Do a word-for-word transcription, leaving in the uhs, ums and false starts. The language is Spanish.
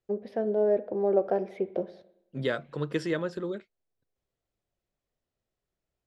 empezando a ver como localcitos. Ya, ¿cómo es que se llama ese lugar?